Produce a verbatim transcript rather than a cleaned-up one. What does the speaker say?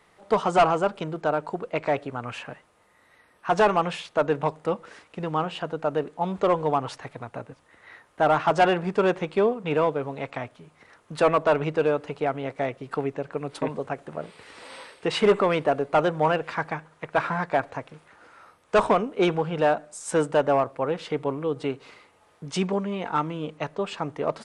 তো হাজার হাজার, কিন্তু তারা খুব একাকী মানুষ হয়। হাজার মানুষ তাদের ভক্ত, কিন্তু মানুষ সাথে তাদের অন্তরঙ্গ মানুষ থাকে না তাদের। তারা হাজারের ভিতরে থেকেও নীরব এবং একাকী, জনতার ভিতরেও থেকে আমি একাকী, কবিতার কোনো ছন্দ থাকতে পারে। তো সেরকমই তাদের তাদের মনের খাকা একটা হাহাকার থাকে। তখন এই মহিলা সেজদা দেওয়ার পরে সে বলল যে জীবনে আমি এত শান্তি, অথচ